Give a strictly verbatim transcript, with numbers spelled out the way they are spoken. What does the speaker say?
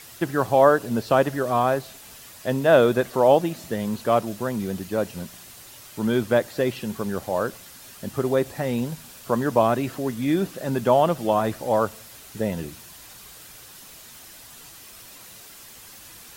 of your heart and the sight of your eyes, and know that for all these things God will bring you into judgment. Remove vexation from your heart, and put away pain from your body, for youth and the dawn of life are vanity.